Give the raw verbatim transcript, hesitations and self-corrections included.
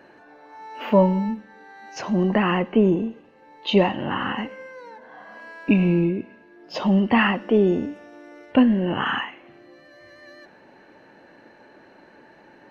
风从大地卷来，雨从大地奔来。